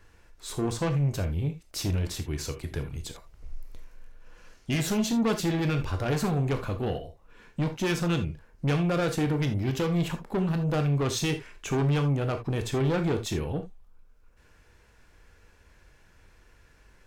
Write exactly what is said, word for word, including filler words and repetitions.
소서행장이 진을 치고 있었기 때문이죠. 이순신과 진리는 바다에서 공격하고 육지에서는 명나라 제독인 유정이 협공한다는 것이 조명연합군의 전략이었지요.